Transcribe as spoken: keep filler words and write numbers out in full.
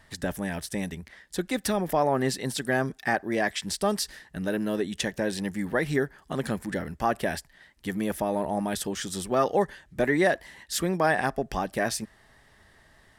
is definitely outstanding. So give Tom a follow on his Instagram at Reaction Stunts and let him know that you checked out his interview right here on the Kung Fu Driving Podcast. Give me a follow on all my socials as well, or better yet, swing by Apple Podcasting.